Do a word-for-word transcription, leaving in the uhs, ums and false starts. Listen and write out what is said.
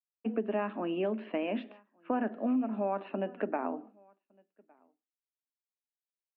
ik bedrach oan jild fêst foar it ûnderhâld fan it gebou.